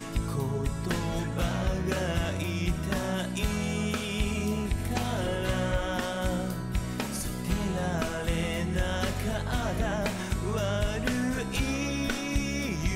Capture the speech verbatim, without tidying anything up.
葉が痛いから捨てられなかった悪い